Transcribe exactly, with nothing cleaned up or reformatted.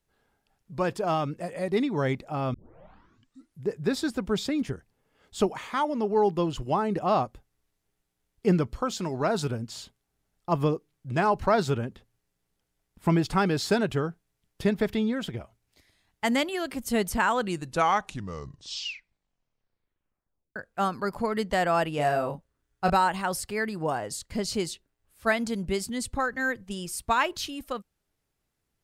But um, at, at any rate, um, th- this is the procedure. So how in the world those wind up in the personal residence of the now president from his time as senator ten, fifteen years ago? And then you look at totality. The documents um, recorded that audio about how scared he was because his friend and business partner, the spy chief of